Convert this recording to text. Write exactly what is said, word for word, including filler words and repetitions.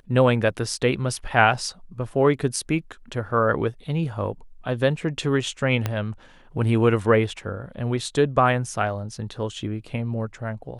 Knowing that the state must pass before he could speak to her with any hope, I ventured to restrain him when he would have raised her, and we stood by in silence until she became more tranquil.